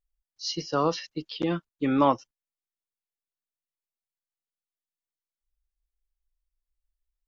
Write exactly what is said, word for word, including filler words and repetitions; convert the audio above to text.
Si teɣzef-ik yemmeɣ.